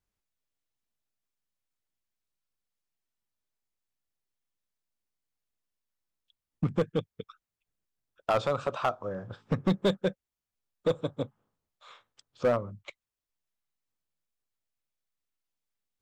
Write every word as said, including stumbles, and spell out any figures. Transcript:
عشان خد حقه يعني. فاهمك.